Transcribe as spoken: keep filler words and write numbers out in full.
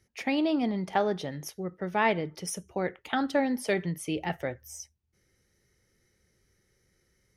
Training and intelligence were provided to support counterinsurgency efforts.